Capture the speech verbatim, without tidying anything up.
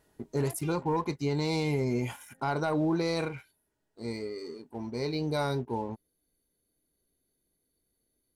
El estilo de juego que tiene Arda Güler, eh, con Bellingham, con